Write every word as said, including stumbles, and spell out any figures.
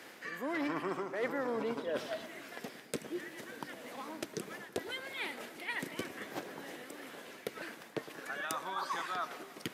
Rooney, baby Rooney, yes. Allahu Akbar.